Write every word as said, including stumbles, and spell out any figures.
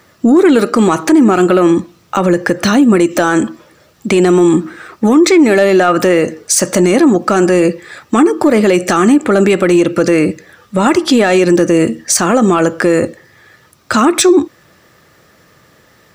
ஊரில் இருக்கும் அத்தனை மரங்களும் அவளுக்கு தாய்மடித்தான். தினமும் ஒன்றின் நிழலிலாவது செத்த நேரம் உட்கார்ந்து மனக்குறைகளை தானே புலம்பியபடி இருப்பது வாடிக்கையாயிருந்தது சாலம்மாளுக்கு. காற்றும்